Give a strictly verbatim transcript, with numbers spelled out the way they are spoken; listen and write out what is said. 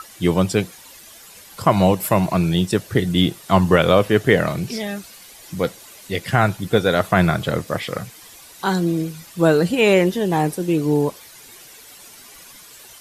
you want to come out from underneath your, the umbrella of your parents. Yeah. But you can't because of that financial pressure. Um, well, here in Trinidad and Tobago,